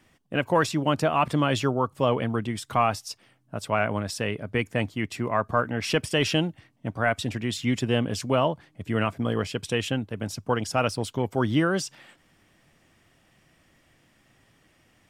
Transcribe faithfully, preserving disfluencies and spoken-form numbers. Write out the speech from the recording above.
And of course, you want to optimize your workflow and reduce costs. That's why I want to say a big thank you to our partner, ShipStation, and perhaps introduce you to them as well. If you are not familiar with ShipStation, they've been supporting Side Hustle School for years.